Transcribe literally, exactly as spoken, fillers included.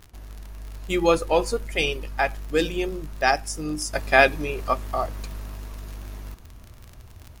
He was also trained at William Dadson's Academy of Art.